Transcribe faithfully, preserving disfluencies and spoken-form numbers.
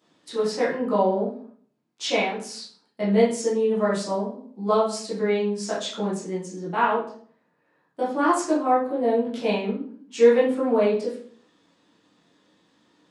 to a certain goal, chance, immense and universal, loves to bring such coincidences about, the flask of Harkonnen came, driven from way to